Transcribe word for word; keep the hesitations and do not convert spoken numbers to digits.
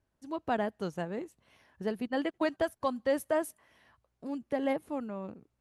mismo aparato, ¿sabes? O sea, al final de cuentas contestas un teléfono.